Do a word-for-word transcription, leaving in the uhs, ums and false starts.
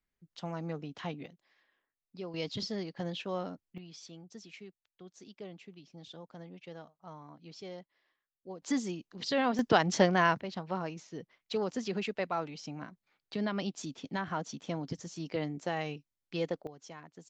从来没有离太远。有，也就是有可能说旅行，自己去独自一个人去旅行的时候，可能就觉得，呃，有些我自己虽然我是短程的啊，非常不好意思，就我自己会去背包旅行嘛，就那么一几天，那好几天，我就自己一个人在别的国家自己。